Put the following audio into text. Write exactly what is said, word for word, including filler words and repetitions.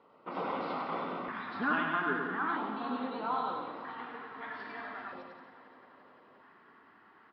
Nine hundred. Nine hundred dollars.